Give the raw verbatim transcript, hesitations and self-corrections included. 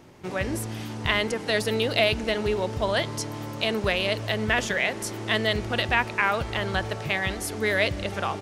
penguins, and if there's a new egg, then we will pull it and weigh it and measure it, and then put it back out and let the parents rear it if at all